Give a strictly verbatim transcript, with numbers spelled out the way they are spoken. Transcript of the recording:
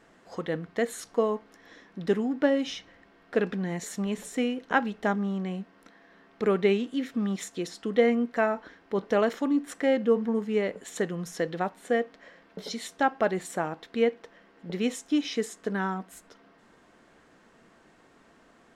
chodem Tesco, drůbež, krmné směsi a vitamíny. Prodej i v místě Studénka po telefonické domluvě sedm set dvacet tři sta padesát pět dvě stě šestnáct.